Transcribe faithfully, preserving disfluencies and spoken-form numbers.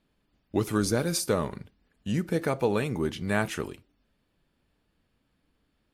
With Rosetta Stone, you pick up a language naturally.